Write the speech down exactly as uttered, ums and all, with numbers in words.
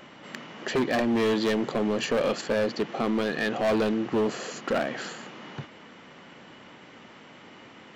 Trick Eye Museum, Commercial Affairs Department and Holland Grove Drive.